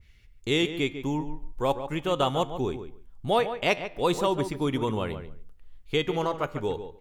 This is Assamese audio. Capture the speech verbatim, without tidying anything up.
এই কে'কটোৰ প্ৰকৃত দামতকৈ মই এক পইচাও বেছিকৈ দিব নোৱাৰিম! সেইটো মনত ৰাখিব!